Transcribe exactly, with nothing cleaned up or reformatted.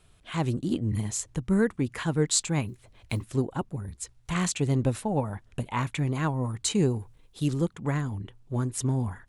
Having eaten this, the bird recovered strength and flew upwards faster than before, but after an hour or two, he looked round once more.